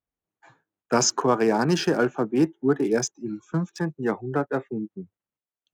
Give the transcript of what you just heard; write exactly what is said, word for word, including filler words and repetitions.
Das koreanische Alphabet wurde erst im fünfzehnten Jahrhundert erfunden.